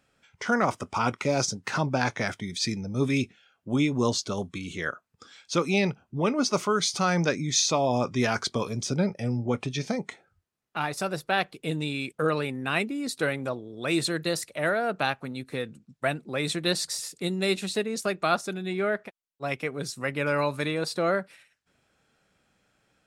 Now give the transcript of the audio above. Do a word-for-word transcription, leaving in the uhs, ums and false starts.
Turn off the podcast and come back after you've seen the movie. We will still be here. So, Ian, when was the first time that you saw the Oxbow incident, and what did you think? I saw this back in the early nineties during the Laserdisc era, back when you could rent Laserdiscs in major cities like Boston and New York, like it was regular old video store.